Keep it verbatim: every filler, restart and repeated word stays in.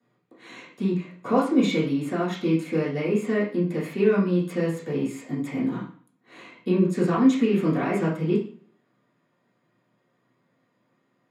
Die kosmische LISA steht für Laser Interferometer Space Antenna. Im Zusammenspiel von drei Satelliten